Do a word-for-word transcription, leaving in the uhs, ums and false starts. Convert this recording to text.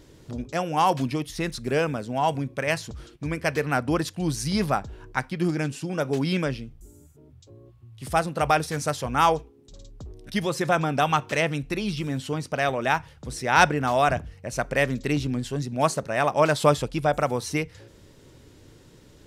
É um álbum de oitocentos gramas, um álbum impresso numa encadernadora exclusiva aqui do Rio Grande do Sul, na Go Image, que faz um trabalho sensacional, que você vai mandar uma prévia em três dimensões para ela olhar. Você abre na hora essa prévia em três dimensões e mostra para ela, olha só, isso aqui vai para você